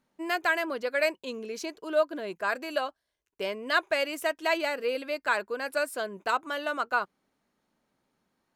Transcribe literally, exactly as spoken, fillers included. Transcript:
जेन्ना ताणें म्हजेकडेन इंग्लिशींत उलोवंक न्हयकार दिलो तेन्ना पॅरिसांतल्या ह्या रेल्वे कारकुनाचो संताप मारलो म्हाका.